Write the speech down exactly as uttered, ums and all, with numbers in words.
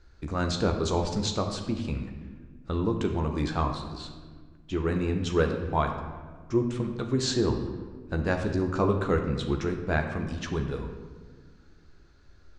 He glanced up as Austin stopped speaking and looked at one of these houses. Geraniums, red and white, drooped from every sill, and daffodil-colored curtains were draped back from each window.